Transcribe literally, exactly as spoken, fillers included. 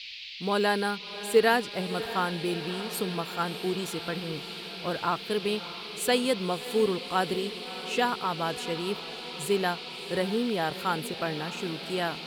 مولانا سراج احمد خان بیلوی ثم خانپوری سے پڑھیں اور آخر میں سید مغفور القادری شاہ آباد شریف ضلع رحیم یار خان سے پڑھنا شروع کیا ۔